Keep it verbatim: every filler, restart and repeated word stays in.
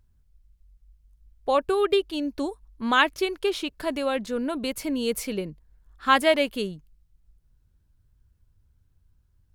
পটৌডি কিন্তু মার্চেন্টকে শিক্ষা দেওয়ার জন্য বেছে নিয়েছিলেন হাজারেকেই